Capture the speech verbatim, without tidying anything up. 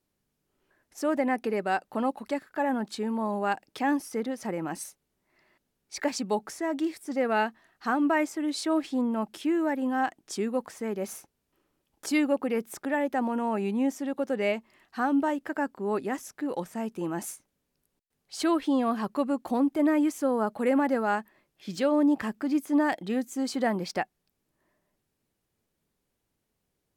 そうでなければこの顧客からの注文はキャンセルされます。しかしボクサーギフツでは販売する商品のきゅうわりが中国製です。中国で作られたものを輸入することで販売価格を安く抑えています。商品を運ぶコンテナ輸送はこれまでは非常に確実な流通手段でした。